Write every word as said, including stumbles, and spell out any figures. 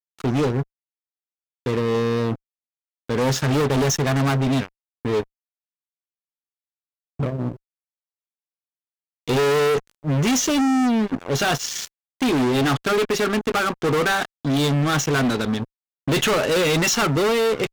estudió, ¿no? Pero, pero he sabido que allá se gana más dinero. Eh, no. Eh, dicen, o sea, sí, en Australia especialmente pagan por hora y en Nueva Zelanda también. De hecho, eh, en esas dos he